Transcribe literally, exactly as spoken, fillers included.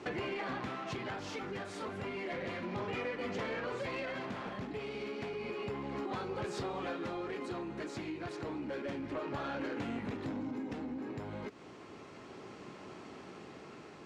Via, ci lasci qui a soffrire e morire di gelosia. Lì, quando il sole all'orizzonte si nasconde dentro al mare, arrivi tu.